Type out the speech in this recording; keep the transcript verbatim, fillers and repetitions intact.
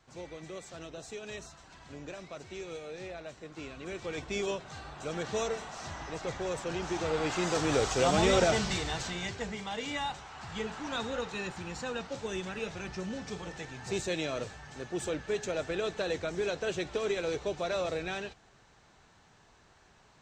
Con dos anotaciones en un gran partido de a la Argentina. A nivel colectivo, lo mejor en estos Juegos Olímpicos de Beijing dos mil ocho. La, la maniobra argentina, sí. Este es Di María y el Kun Agüero que define. Se habla poco de Di María, pero ha hecho mucho por este equipo. Sí, señor. Le puso el pecho a la pelota, le cambió la trayectoria, lo dejó parado a Renan.